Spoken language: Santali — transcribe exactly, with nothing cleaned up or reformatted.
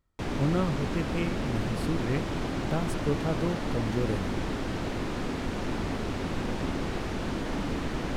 ᱚᱱᱟ ᱦᱚᱛᱮᱛᱮ ᱢᱚᱦᱤᱥᱩᱨ ᱨᱮ ᱫᱟᱥ ᱯᱨᱚᱛᱷᱟ ᱫᱚ ᱠᱚᱢᱡᱳᱨ ᱮᱱᱟ ᱾